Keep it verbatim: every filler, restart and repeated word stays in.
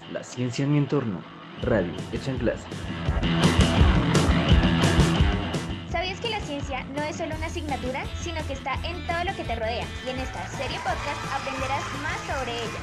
La ciencia en mi entorno, radio hecha en clase. ¿Sabías que la ciencia no es solo una asignatura, sino que está en todo lo que te rodea? Y en esta serie podcast aprenderás más sobre ella.